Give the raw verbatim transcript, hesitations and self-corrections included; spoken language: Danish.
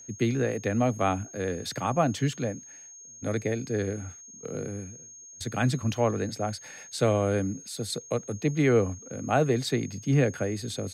et billede af, at Danmark var øh, skrappere end Tyskland, når det galt øh, øh, altså grænsekontrol og den slags. Så, øh, så, og, og det bliver jo meget velset i de her kredse, så